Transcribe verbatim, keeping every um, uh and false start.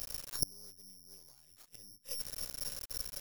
more than you realize. And